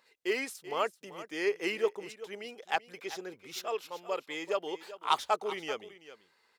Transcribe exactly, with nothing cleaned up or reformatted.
এই স্মার্ট টিভিতে এই রকম স্ট্রিমিং অ্যাপ্লিকেশনের বিশাল সম্ভার পেয়ে যাব আশা করিনি আমি।